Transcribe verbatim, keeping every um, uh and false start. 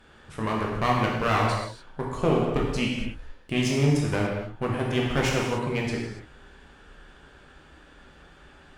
from under prominent brows, were cold but deep. Gazing into them, one had the impression of looking into